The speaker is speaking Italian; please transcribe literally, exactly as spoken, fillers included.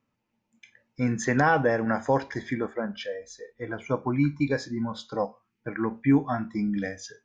Ensenada era una forte filo-francese e la sua politica si dimostrò per lo più anti-inglese.